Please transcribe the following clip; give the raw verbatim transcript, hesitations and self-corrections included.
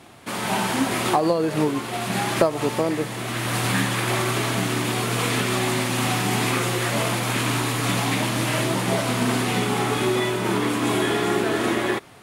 I love this movie, Tropical Thunder.